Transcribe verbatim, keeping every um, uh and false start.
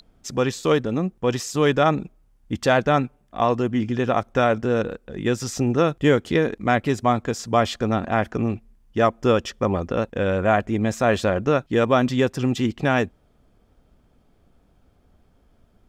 Barış Soydan'ın Barış Soydan içeriden aldığı bilgileri aktardığı yazısında diyor ki Merkez Bankası Başkanı Erkan'ın yaptığı açıklamada, e, verdiği mesajlarda yabancı yatırımcıyı ikna